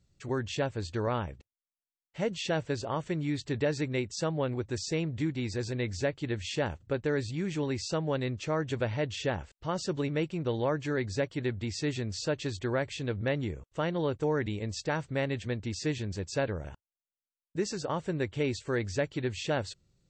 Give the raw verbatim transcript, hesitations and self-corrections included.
word chef is derived. Head chef is often used to designate someone with the same duties as an executive chef, but there is usually someone in charge of a head chef, possibly making the larger executive decisions such as direction of menu, final authority in staff management decisions, et cetera. This is often the case for executive chefs,